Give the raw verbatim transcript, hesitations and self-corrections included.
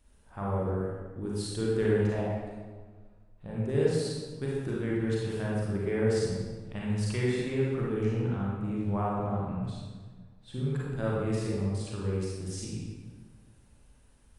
however, withstood their attack, and this with the vigorous defense of the garrison and the scarcity of provision on these wild mountains, soon compelled the assailants to raise the siege.